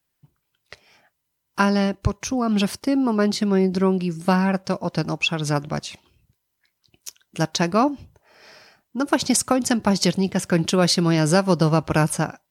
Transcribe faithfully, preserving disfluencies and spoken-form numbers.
Ale poczułam, że w tym momencie, moi drogi, warto o ten obszar zadbać. Dlaczego? No właśnie z końcem października skończyła się moja zawodowa praca